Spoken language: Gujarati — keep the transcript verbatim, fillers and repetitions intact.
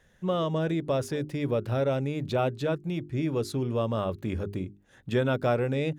માં અમારી પાસેથી વધારાની જાતજાતની ફી વસૂલવામાં આવતી હતી, જેના કારણે